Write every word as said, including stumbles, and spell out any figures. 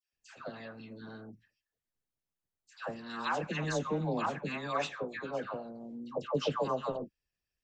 ف فعارف إن هي هيكون عارف إن هي وحشة وكده، فما حسيتش آخُدها خالص.